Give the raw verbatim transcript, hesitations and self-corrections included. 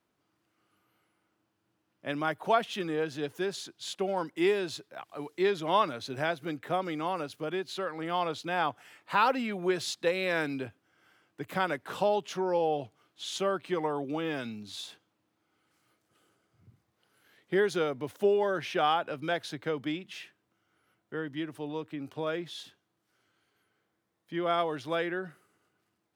And my question is, if this storm is, is on us, it has been coming on us, but it's certainly on us now, how do you withstand the kind of cultural circular winds? Here's a before shot of Mexico Beach. Very beautiful looking place. A few hours later,